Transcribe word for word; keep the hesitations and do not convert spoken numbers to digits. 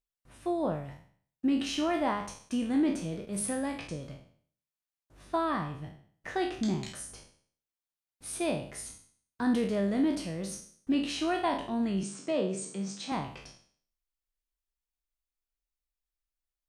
four. Make sure that Delimited is selected. five. Click Next. six. Under Delimiters, make sure that only Space is checked.